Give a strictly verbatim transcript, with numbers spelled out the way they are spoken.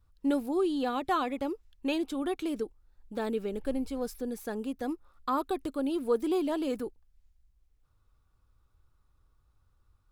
నువ్వు ఈ ఆట ఆడటం నేను చూడట్లేదు. దాని వెనుక నుంచి వస్తున్న సంగీతం ఆకట్టుకుని వదిలేలా లేదు.